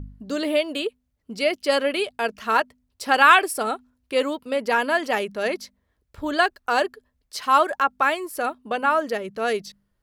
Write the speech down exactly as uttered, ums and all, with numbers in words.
दुल्हेन्डी, जे चरड़ी अर्थात छराडसँ के रूपमे जानल जाइत अछि, फूलक अर्क, छाउर आ पानि सँ बनाओल जाइत अछि।